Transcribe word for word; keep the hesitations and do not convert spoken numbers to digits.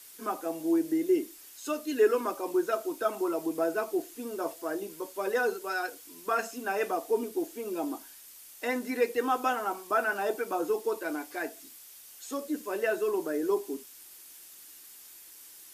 makambo ebele soki lelo makambo eza kotambola boye baza kofinga Fally Fally basi na ye bakomi kofingama indirectement bana na bana na ye pe bazokota na kati soki Fally azoloba eloko